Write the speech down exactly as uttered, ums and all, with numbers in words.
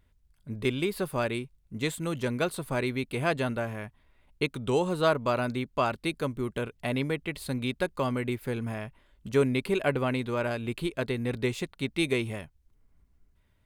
Delhi safari, ਜਿਸ ਨੂੰ ਜੰਗਲ ਸਫ਼ਾਰੀ ਵੀ ਕਿਹਾ ਜਾਂਦਾ ਹੈ, ਇੱਕ ਦੋ ਹਜ਼ਾਰ ਬਾਰਾਂ ਦੀ ਭਾਰਤੀ ਕੰਪਿਊਟਰ ਐਨੀਮੇਟਡ ਸੰਗੀਤਕ ਕਾਮੇਡੀ ਫ਼ਿਲਮ ਹੈ ਜੋ ਨਿਖਿਲ ਅਡਵਾਨੀ ਦੁਆਰਾ ਲਿਖੀ ਅਤੇ ਨਿਰਦੇਸ਼ਿਤ ਕੀਤੀ ਗਈ ਹੈ।